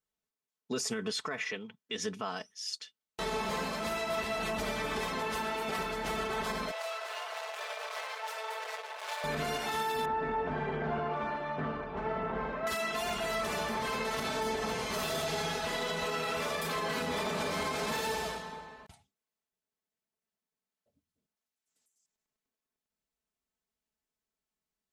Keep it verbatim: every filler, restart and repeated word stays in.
Listener discretion is advised.